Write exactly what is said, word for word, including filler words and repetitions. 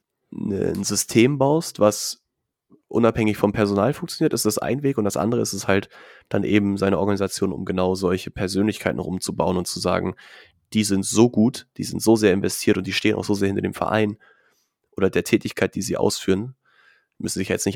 ein System baust, was unabhängig vom Personal funktioniert, ist das ein Weg, und das andere ist es halt dann eben seine Organisation, um genau solche Persönlichkeiten rumzubauen und zu sagen, die sind so gut, die sind so sehr investiert und die stehen auch so sehr hinter dem Verein oder der Tätigkeit, die sie ausführen, müssen sich jetzt nicht